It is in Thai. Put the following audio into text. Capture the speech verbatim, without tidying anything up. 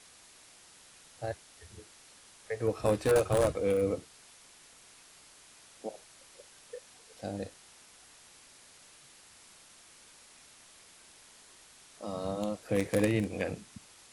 ใช่ไปดู คัลเจอร์ เขาแบบเออแบบใช่อ๋อเคยเคยได้ยินเหมือนกัน